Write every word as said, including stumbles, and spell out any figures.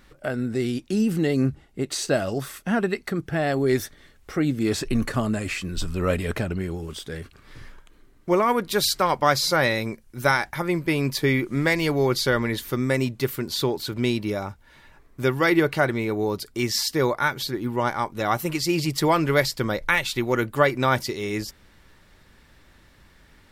And the evening itself, how did it compare with previous incarnations of the Radio Academy Awards, Steve? Well, I would just start by saying that having been to many award ceremonies for many different sorts of media, the Radio Academy Awards is still absolutely right up there. I think it's easy to underestimate actually what a great night it is.